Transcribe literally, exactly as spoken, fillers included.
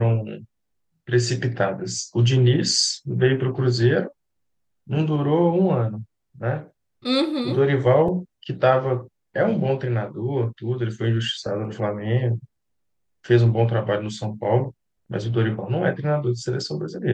Foram precipitadas. O Diniz veio para o Cruzeiro, não durou um ano, né? O Uhum. Dorival, que tava, é um bom treinador, tudo, ele foi injustiçado no Flamengo, fez um bom trabalho no São Paulo, mas o Dorival não é treinador de seleção brasileira.